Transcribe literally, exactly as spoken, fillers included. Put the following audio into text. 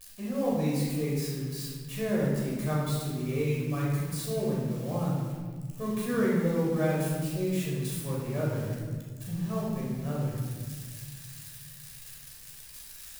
In all these cases, charity comes to the aid by consoling the one, procuring little gratifications for the other, and helping another.